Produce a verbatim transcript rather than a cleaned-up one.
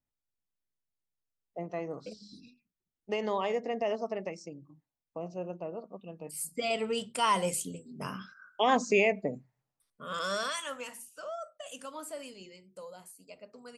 Treinta y dos. De no, hay de treinta y dos a treinta y cinco. Pueden ser treinta y dos o treinta y cinco. Cervicales, linda. Ah, siete. Ah, no me asuste. ¿Y cómo se dividen todas? Sí, ya que tú me